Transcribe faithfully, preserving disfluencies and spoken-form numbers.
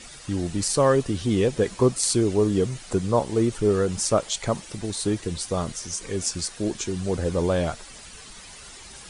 You will be sorry to hear that good Sir William did not leave her in such comfortable circumstances as his fortune would have allowed.